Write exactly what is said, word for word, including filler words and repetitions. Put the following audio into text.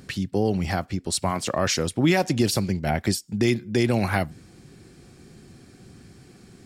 people and we have people sponsor our shows, but we have to give something back because they, they don't have